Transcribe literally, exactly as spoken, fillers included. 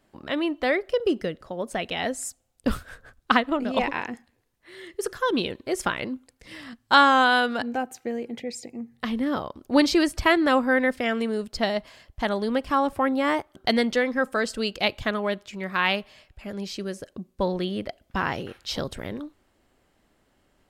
I mean, there can be good cults, I guess. I don't know. Yeah. It was a commune. It's fine. Um, That's really interesting. I know. When she was ten, though, her and her family moved to Petaluma, California. And then during her first week at Kenilworth Junior High, apparently she was bullied by children.